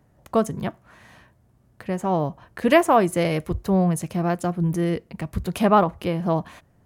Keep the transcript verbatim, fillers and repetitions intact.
없거든요. 그래서 그래서 이제 보통 이제 개발자분들, 그러니까 보통 개발 업계에서